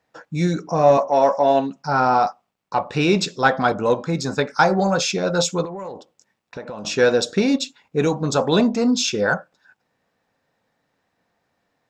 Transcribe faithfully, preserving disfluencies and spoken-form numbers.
you uh, are on a, a page like my blog page and think, I want to share this with the world. Click on share this page. It opens up LinkedIn Share.